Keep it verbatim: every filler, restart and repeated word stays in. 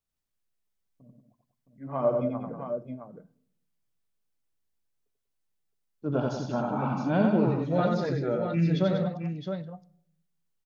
挺好的，挺好的，挺好的，挺好的。是的，是的啊。哎，我你说这个，嗯你说，你说，嗯，你说，你说。